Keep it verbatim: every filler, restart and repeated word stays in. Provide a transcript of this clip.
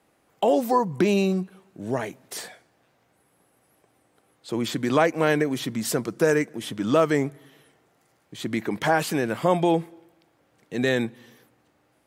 over being right. So we should be like-minded, we should be sympathetic, we should be loving, we should be compassionate and humble. And then